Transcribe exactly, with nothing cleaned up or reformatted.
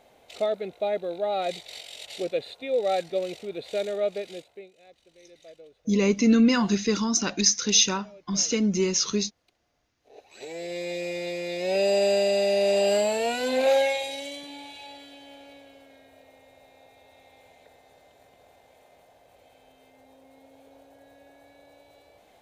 carbon fiber rod with a steel rod going through the center of it, and it's being activated by those. Il a été nommé en référence à Ustrecha, ancienne déesse russe.